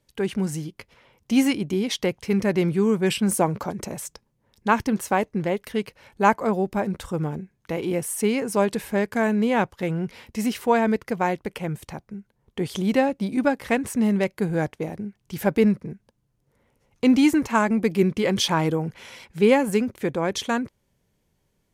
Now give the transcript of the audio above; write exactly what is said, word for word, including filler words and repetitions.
durch Musik. Diese Idee steckt hinter dem Eurovision Song Contest. Nach dem Zweiten Weltkrieg lag Europa in Trümmern. Der E S C sollte Völker näher bringen, die sich vorher mit Gewalt bekämpft hatten. Durch Lieder, die über Grenzen hinweg gehört werden, die verbinden. In diesen Tagen beginnt die Entscheidung. Wer singt für Deutschland?